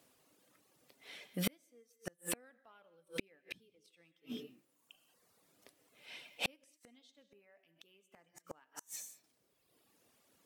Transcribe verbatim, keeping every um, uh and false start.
This is the third bottle of beer Pete is drinking. Higgs finished a beer and gazed at his glass.